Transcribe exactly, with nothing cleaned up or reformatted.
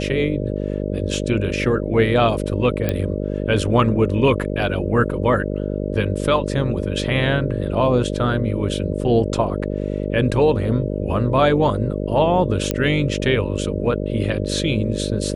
chain, then stood a short way off to look at him as one would look at a work of art, then felt him with his hand, and all this time he was in full talk, and told him, one by one, all the strange tales of what he had seen since